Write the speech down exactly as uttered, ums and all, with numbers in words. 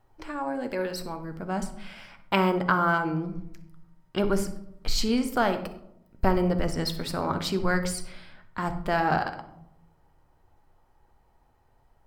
tower. Like there was a small group of us. And um, it was, she's like been in the business for so long. She works at the